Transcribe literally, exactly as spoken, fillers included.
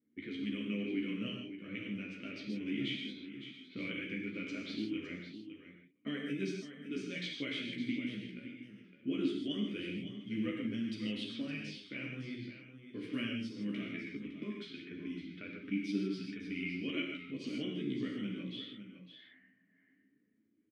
because we don't know what we don't know, right? And that's that's one of the issues. So I, I think that that's absolutely right. All right, and this this next question can be anything. What is one thing you recommend to most clients, families, or friends? And we're talking, it could be books, it could be type of pizzas, it could be whatever. What's the one thing you recommend most?